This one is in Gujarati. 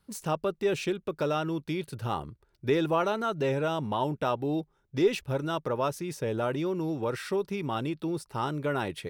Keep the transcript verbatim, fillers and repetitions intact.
સ્થાપત્ય શિલ્પ કલાનું તીર્થધામ, દેલવાડાના દહેરાં માઉન્ટ આબુ, દેશભરના પ્રવાસી સહેલાણીઓનું વર્ષોથી માનીતું સ્થાન ગણાય છે.